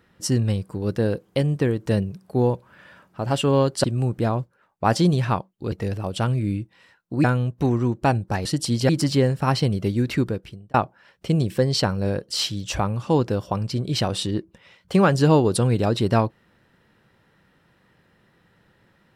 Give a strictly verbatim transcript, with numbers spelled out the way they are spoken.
自美国的 Ender 等郭。好，他说这目标，瓦基你好，我的老章鱼刚步入半百，是即将一之间发现你的 YouTube 频道，听你分享了起床后的黄金一小时，听完之后我终于了解到